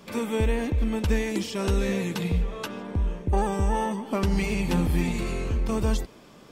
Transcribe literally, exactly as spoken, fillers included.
De ver me deixa alegre. Oh, amiga, vi todas